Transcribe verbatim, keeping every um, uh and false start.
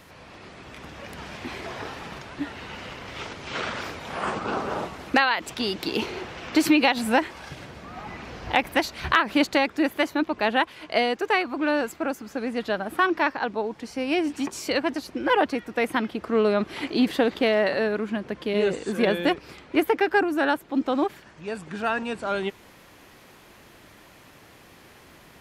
Dawać kijki. Czy śmigasz z? Jak chcesz? Ach, jeszcze jak tu jesteśmy, pokażę. E, tutaj w ogóle sporo osób sobie zjeżdża na sankach albo uczy się jeździć, chociaż no raczej tutaj sanki królują i wszelkie e, różne takie jest, zjazdy. Jest taka karuzela z pontonów. Jest grzaniec, ale nie...